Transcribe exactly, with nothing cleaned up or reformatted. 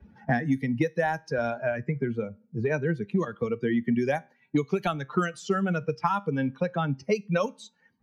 Uh, you can get that. Uh, I think there's a yeah, there's a Q R code up there. You can do that. You'll click on the current sermon at the top and then click on Take Notes.